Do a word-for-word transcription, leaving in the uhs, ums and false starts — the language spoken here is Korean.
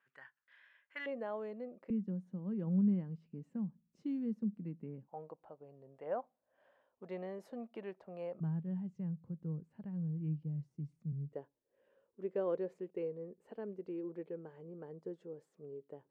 헬리나우에는 그래져서 영혼의 양식에서 치유의 손길에 대해 언급하고 있는데요. 우리는 손길을 통해 말을 하지 않고도 사랑을 얘기할 수 있습니다. 우리가 어렸을 때에는 사람들이 우리를 많이 만져주었습니다.